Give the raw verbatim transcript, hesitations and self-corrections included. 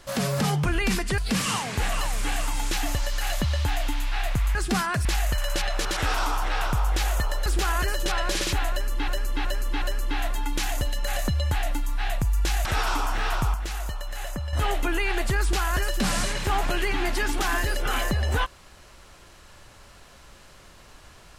Don't believe me, just that's why that's why that's why don't believe me, just why don't believe me, just why